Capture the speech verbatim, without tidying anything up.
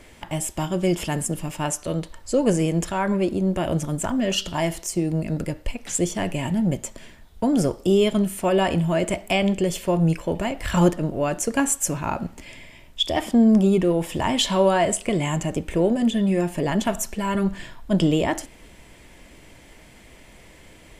essbare Wildpflanzen verfasst und so gesehen tragen wir ihn bei unseren Sammelstreifzügen im Gepäck sicher gerne mit. Umso ehrenvoller, ihn heute endlich vor Mikro bei Kraut im Ohr zu Gast zu haben. Steffen Guido Fleischhauer ist gelernter Diplom-Ingenieur für Landschaftsplanung und lehrt